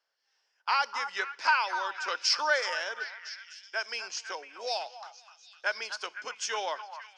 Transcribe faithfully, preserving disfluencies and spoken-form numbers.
I give you power to tread. That means to walk. That means to put your